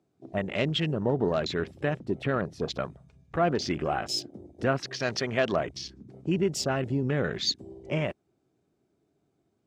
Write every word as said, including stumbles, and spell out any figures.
an engine immobilizer theft deterrent system, privacy glass, dusk sensing headlights, heated side view mirrors, and